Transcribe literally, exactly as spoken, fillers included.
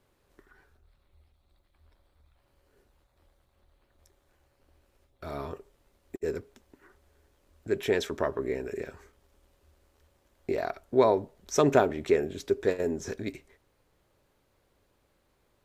Uh, yeah, the the chance for propaganda. Yeah, yeah. Well, sometimes you can. It just depends.